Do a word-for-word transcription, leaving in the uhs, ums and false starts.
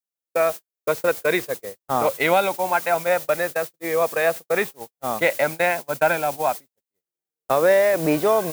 કસરત કરી શકે તો એવા લોકો માટે અમે બને ત્યાં સુધી એવા પ્રયાસો કરીશું કે એમને વધારે લાભો આપી શકીએ. હવે બીજો